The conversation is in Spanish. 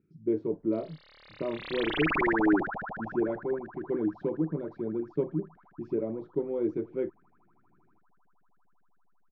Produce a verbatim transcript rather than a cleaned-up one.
de soplar tan fuerte que hiciera con, que con el soplo, con la acción del soplo, hiciéramos como ese efecto.